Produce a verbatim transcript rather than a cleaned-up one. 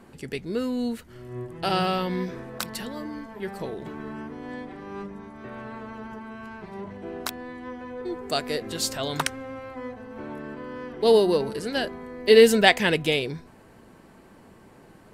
Make your big move. Um, tell him you're cold. Fuck it, just tell him. Whoa, whoa, whoa, isn't that... It isn't that kind of game.